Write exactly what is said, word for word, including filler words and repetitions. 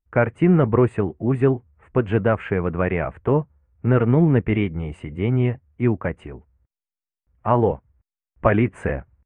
картинно бросил узел в поджидавшее во дворе авто, нырнул на переднее сиденье и укатил. Алло, полиция!